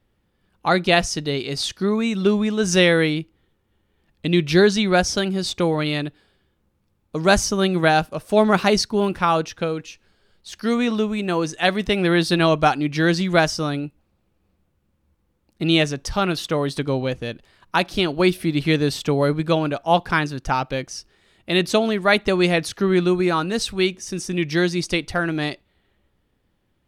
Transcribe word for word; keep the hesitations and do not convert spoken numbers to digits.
Our guest today is Screwy Louie Lazzeri, a New Jersey wrestling historian, a wrestling ref, a former high school and college coach. Screwy Louie knows everything there is to know about New Jersey wrestling, and he has a ton of stories to go with it. I can't wait for you to hear this story. We go into all kinds of topics, and it's only right that we had Screwy Louie on this week since the New Jersey State Tournament